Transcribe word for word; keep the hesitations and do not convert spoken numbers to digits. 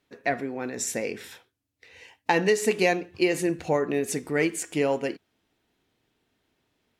that everyone is safe. And this, again, is important. It's a great skill that